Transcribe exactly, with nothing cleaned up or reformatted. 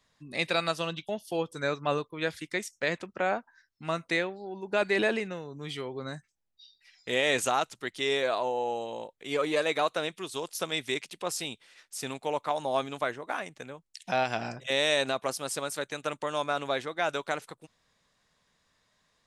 entrar na zona de conforto, né? Os malucos já ficam espertos pra manter o lugar dele ali no, no jogo, né? É, exato, porque o... e, e é legal também para os outros também ver que, tipo assim, se não colocar o nome, não vai jogar, entendeu? Aham. É, na próxima semana você vai tentando pôr nome, ah, não vai jogar, daí o cara fica com